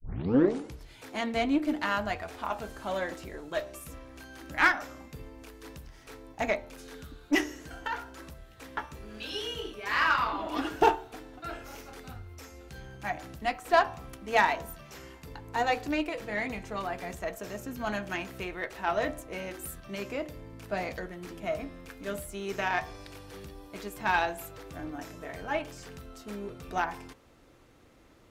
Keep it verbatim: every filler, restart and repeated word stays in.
And then you can add like a pop of color to your lips. Okay. Meow. All right, next up, the eyes. I like to make it very neutral, like I said. So this is one of my favorite palettes. It's Naked by Urban Decay. You'll see that it just has from like very light to black